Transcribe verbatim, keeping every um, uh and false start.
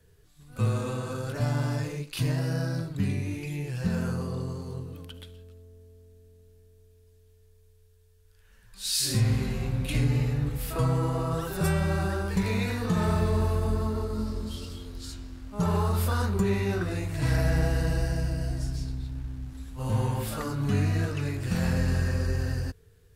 but I can be helped. Sinking for the pillows of unwilling hands, of unwilling hands.